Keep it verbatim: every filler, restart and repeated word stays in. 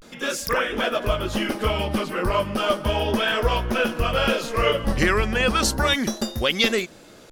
This spring where the plumbers you call, cause we're on the ball, we're Auckland Plumbers Group. Here and there this spring, when you need.